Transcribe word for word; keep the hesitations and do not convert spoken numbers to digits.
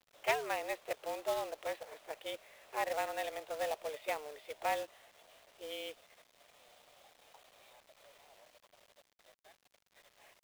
calma en este punto donde pues hasta aquí arribaron elementos de la policía municipal y